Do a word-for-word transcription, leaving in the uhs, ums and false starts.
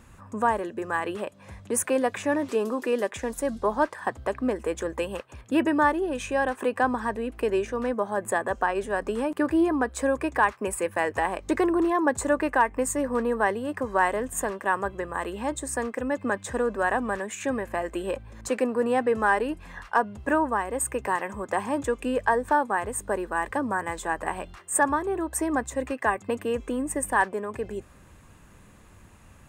Viral बीमारी है जिसके लक्षण डेंगू के लक्षण से बहुत हद तक मिलते जुलते हैं। ये बीमारी एशिया और अफ्रीका महाद्वीप के देशों में बहुत ज्यादा पाई जाती है क्योंकि ये मच्छरों के काटने से फैलता है। चिकनगुनिया मच्छरों के काटने से होने वाली एक वायरल संक्रामक बीमारी है जो संक्रमित मच्छरों द्वारा मनुष्यों में फैलती है। चिकनगुनिया बीमारी अब्रो वायरस के कारण होता है जो कि अल्फा वायरस परिवार का माना जाता है। सामान्य रूप से मच्छर के काटने के तीन से सात दिनों के भीतर